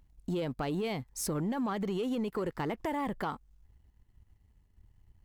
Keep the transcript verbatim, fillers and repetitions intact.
என் பையன் சொன்ன மாதிரியே இன்னைக்கு ஒரு கலெக்டரா இருக்கான்.